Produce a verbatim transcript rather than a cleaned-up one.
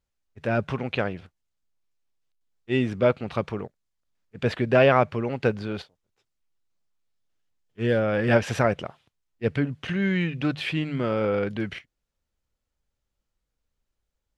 Et t'as Apollon qui arrive. Et il se bat contre Apollon. Et parce que derrière Apollon, t'as Zeus. Et, euh, et, euh, ça s'arrête là. Il n'y a pas eu plus d'autres films euh, depuis.